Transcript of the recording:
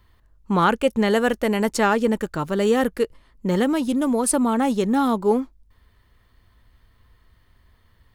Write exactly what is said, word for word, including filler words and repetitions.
Market நிலவரத்த நினைச்சா எனக்கு கவலையா இருக்கு. நிலைமை இன்னும் மோசமானா என்ன ஆகும்?